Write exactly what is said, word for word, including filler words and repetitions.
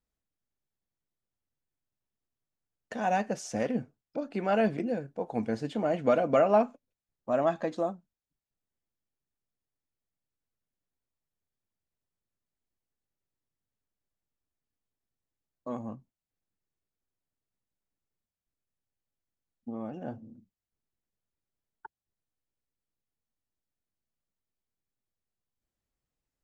Caraca, sério? Pô, que maravilha. Pô, compensa demais. Bora, bora lá. Bora marcar de lá. Aham. Olha.